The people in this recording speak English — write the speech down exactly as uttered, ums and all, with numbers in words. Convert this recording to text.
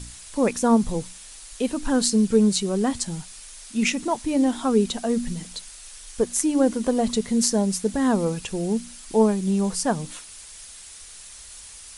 For example, if a person brings you a letter, you should not be in a hurry to open it, but see whether the letter concerns the bearer at all, or only yourself.